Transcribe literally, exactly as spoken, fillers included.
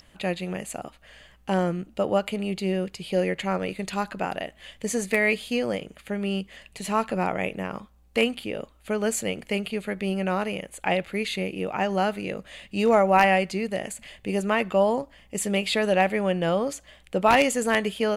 judging myself. Um, but what can you do to heal your trauma? You can talk about it. This is very healing for me to talk about right now. Thank you for listening. Thank you for being an audience. I appreciate you. I love you. You are why I do this, because my goal is to make sure that everyone knows the body is designed to heal